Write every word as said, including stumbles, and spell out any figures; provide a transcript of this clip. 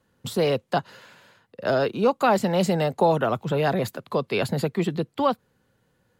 se, että jokaisen esineen kohdalla, kun sä järjestät kotias, niin sä kysyt, että tuot